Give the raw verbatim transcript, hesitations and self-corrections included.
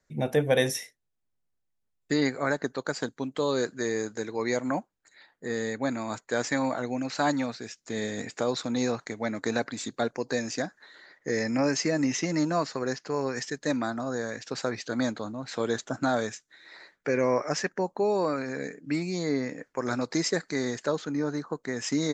¿No te parece? Sí, ahora que tocas el punto de- de- del gobierno, eh, bueno, hasta hace u- algunos años, este, Estados Unidos, que bueno, que es la principal potencia, eh, no decía ni sí ni no sobre esto, este tema, ¿no? De estos avistamientos, ¿no? Sobre estas naves. Pero hace poco eh, vi eh, por las noticias que Estados Unidos dijo que sí